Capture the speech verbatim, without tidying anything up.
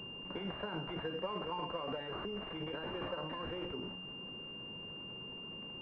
Une femme qui se pendre encore d'un coup finira que par manger tout.